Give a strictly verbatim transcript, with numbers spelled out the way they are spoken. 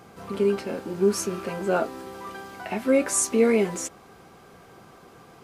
and getting to loosen things up. Every experience